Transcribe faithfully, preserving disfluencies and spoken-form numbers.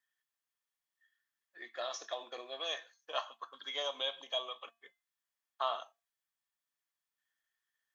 कहाँ से काउंट करूंगा मैं? आपको अफ्रीका का मैप निकालना पड़ेगा। हाँ